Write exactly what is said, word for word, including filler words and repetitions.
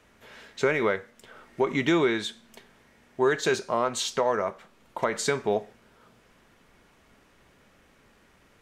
So anyway, what you do is, where it says on startup, quite simple,